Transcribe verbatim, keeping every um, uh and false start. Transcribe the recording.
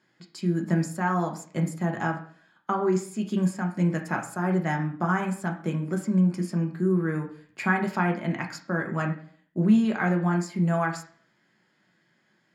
to themselves instead of always seeking something that's outside of them, buying something, listening to some guru, trying to find an expert when we are the ones who know our